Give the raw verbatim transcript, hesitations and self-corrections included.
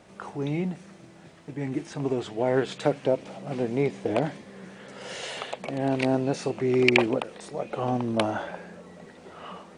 clean. Maybe I can get some of those wires tucked up underneath there. And then this will be what it's like on the